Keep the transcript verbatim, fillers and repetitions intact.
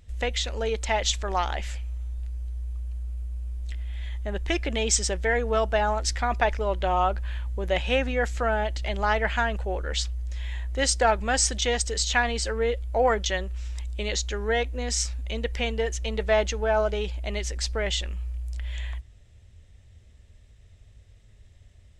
affectionately attached for life. And the Pekingese is a very well balanced, compact little dog with a heavier front and lighter hindquarters. This dog must suggest its Chinese ori origin in its directness, independence, individuality, and its expression.